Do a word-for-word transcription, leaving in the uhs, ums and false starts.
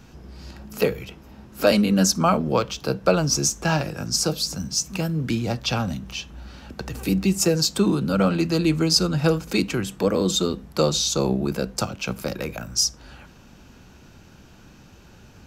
Third, finding a smartwatch that balances diet and substance can be a challenge. But the Fitbit Sense two not only delivers on health features, but also does so with a touch of elegance.